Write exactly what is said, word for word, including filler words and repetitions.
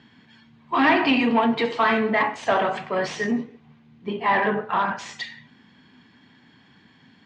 Why do you want to find that sort of person? The Arab asked.